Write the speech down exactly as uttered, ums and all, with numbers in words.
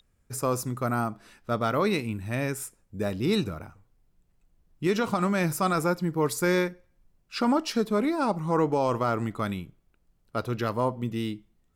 احساس میکنم و برای این حس دلیل دارم. یه جا خانم احسان ازت میپرسه شما چطوری ابرها رو بارور میکنی؟ و تو جواب میدی